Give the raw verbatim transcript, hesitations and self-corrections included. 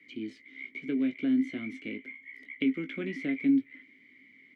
to the wetland soundscape. April twenty-second,